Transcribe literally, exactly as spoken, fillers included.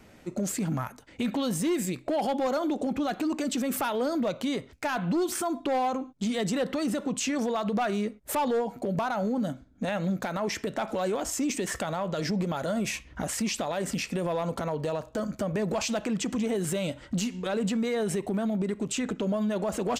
Foi confirmada. Inclusive, corroborando com tudo aquilo que a gente vem falando aqui, Cadu Santoro, é diretor executivo lá do Bahia, falou com Baraúna, né, num canal espetacular. Eu assisto esse canal da Ju Guimarães, assista lá e se inscreva lá no canal dela tam, também. Eu gosto daquele tipo de resenha, de, ali de mesa e comendo um biricutico, tomando um negócio. Eu gosto